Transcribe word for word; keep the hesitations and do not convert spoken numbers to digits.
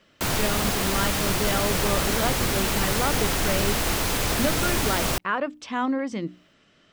Jones and Michael Dell were allegedly, and I love this phrase, snookers like out-of-towners in